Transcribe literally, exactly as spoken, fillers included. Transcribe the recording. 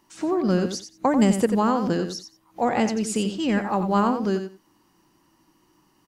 for loops, or nested while loops, or as we see here, a while loop.